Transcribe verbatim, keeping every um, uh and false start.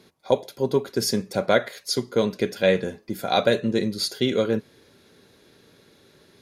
Hauptprodukte sind Tabak, Zucker und Getreide, die verarbeitende Industrie orientiert